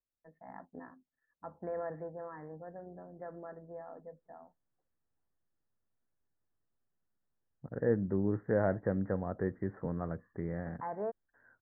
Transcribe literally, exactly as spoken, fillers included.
ऐसा है अपना। अपने मर्जी के मालिक हो तुम तो, जब मर्जी आओ जब जाओ। अरे दूर से हर चमचमाते चीज सोना लगती है। अरे